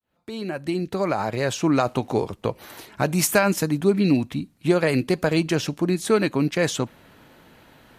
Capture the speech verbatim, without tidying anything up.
appena dentro l'area sul lato corto. A distanza di due minuti Llorente pareggia su punizione concesso